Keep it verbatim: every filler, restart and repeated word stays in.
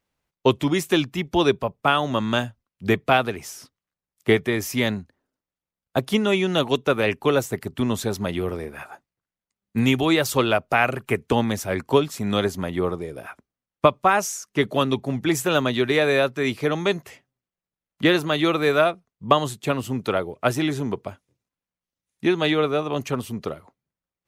O tuviste el tipo de papá o mamá, de padres, que te decían, aquí no hay una gota de alcohol hasta que tú no seas mayor de edad. Ni voy a solapar que tomes alcohol si no eres mayor de edad. Papás que cuando cumpliste la mayoría de edad te dijeron, vente, ya eres mayor de edad, vamos a echarnos un trago. Así le hizo un papá. Ya eres mayor de edad, vamos a echarnos un trago.